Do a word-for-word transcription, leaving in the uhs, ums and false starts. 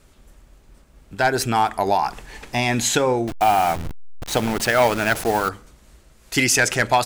That is not a lot. And so uh, someone would say, oh, and then therefore T D C S can't possibly